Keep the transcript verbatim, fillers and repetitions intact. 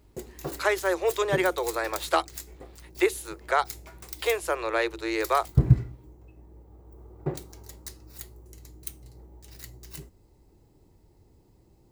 開催本当にありがとうございました。ですが、ケンさんのライブといえば